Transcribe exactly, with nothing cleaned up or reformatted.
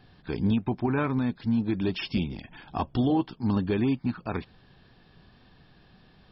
непопулярная книга для чтения, а плод многолетних архивов.